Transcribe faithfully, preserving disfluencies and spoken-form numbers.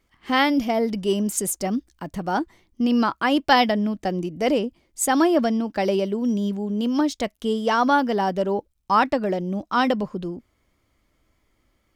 Handheld game system ಅಥವಾ ನಿಮ್ಮ iPad ಅನ್ನು ತಂದಿದ್ದರೆ, ಸಮಯವನ್ನು ಕಳೆಯಲು ನೀವು ನಿಮ್ಮಷ್ಟಕ್ಕೇ ಯಾವಾಗಲಾದರೊ ಆಟಗಳನ್ನು ಆಡಬಹುದು.